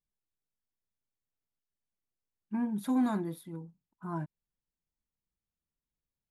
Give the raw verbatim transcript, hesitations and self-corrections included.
うん、そうなんですよ。はい。